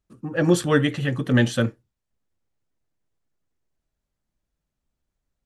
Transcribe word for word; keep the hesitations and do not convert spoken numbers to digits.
Er muss wohl wirklich ein guter Mensch sein.